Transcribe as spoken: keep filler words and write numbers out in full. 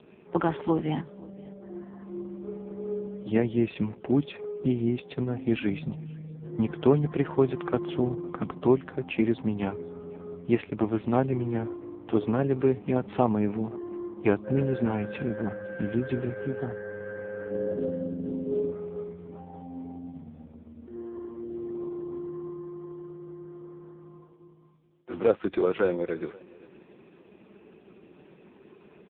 Богословие. «Я есмь путь и истина и жизнь. Никто не приходит к Отцу, как только через Меня. Если бы вы знали Меня, то знали бы и Отца Моего, и отныне знаете Его, и видели Его». Здравствуйте, уважаемые радиослушатели.